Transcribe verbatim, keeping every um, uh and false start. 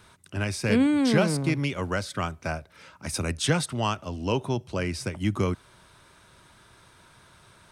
And I said, mm. just give me a restaurant that, I said, I just want a local place that you go